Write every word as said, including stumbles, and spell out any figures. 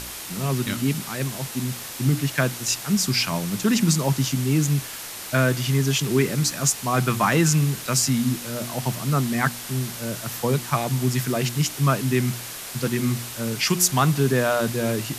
Ne? Also die ja. geben einem auch die, die Möglichkeit, sich anzuschauen. Natürlich müssen auch die Chinesen, äh, die chinesischen O E Ms erstmal beweisen, dass sie äh, auch auf anderen Märkten äh, Erfolg haben, wo sie vielleicht nicht immer in dem unter dem äh, Schutzmantel der, der